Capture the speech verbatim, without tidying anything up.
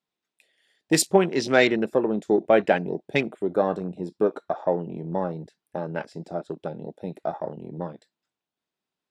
This point is made in the following talk by Daniel Pink regarding his book A Whole New Mind, and that's entitled Daniel Pink, A Whole New Mind.